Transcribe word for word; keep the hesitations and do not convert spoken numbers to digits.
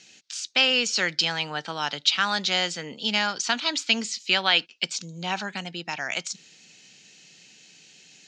space or dealing with a lot of challenges. And, you know, sometimes things feel like it's never going to be better. It's